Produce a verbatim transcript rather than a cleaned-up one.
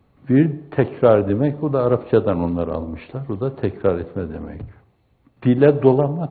Bir tekrar demek, o da Arapçadan onlar almışlar. O da tekrar etme demek. Dile dolamak